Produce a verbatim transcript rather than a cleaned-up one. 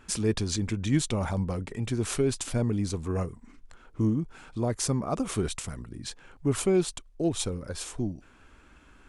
These letters introduced our humbug into the first families of Rome, who, like some other first families, were first also as fools.